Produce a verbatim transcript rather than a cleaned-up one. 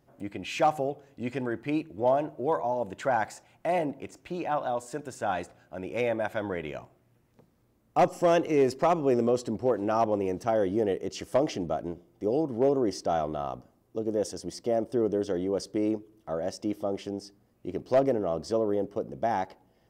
You can shuffle, you can repeat one or all of the tracks, and it's P L L synthesized on the A M F M radio. Up front is probably the most important knob on the entire unit. It's your function button, the old rotary style knob. Look at this, as we scan through, there's our U S B, our S D functions. You can plug in an auxiliary input in the back.